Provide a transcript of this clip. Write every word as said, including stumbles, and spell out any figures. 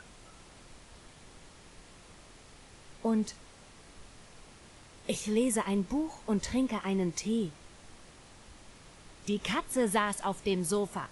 Und ich lese ein Buch und trinke einen Tee. Die Katze saß auf dem Sofa.